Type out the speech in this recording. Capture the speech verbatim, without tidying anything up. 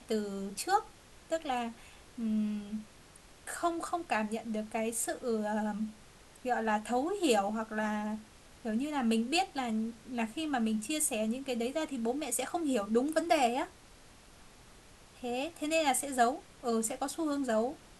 từ trước, tức là um, không không cảm nhận được cái sự uh, gọi là thấu hiểu, hoặc là kiểu như là mình biết là là khi mà mình chia sẻ những cái đấy ra thì bố mẹ sẽ không hiểu đúng vấn đề á. Thế thế nên là sẽ giấu, ừ sẽ có xu hướng giấu.